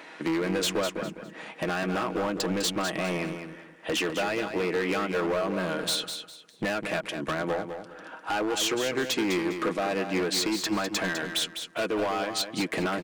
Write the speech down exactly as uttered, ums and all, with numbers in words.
you in this weapon, and I am not one to miss my aim, as your valiant leader yonder well knows. Now, Captain Bramble, I will surrender to you, provided you accede to my terms. Otherwise, you cannot